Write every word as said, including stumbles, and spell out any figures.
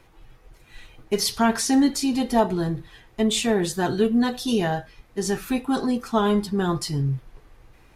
Its proximity to Dublin ensures that Lugnaquilla is a frequently climbed mountain.